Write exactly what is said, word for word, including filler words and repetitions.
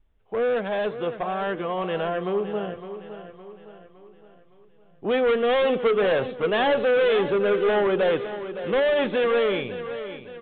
Where has the fire gone in our movement? We were known for this, the Nazarenes in their glory days, noisy ring.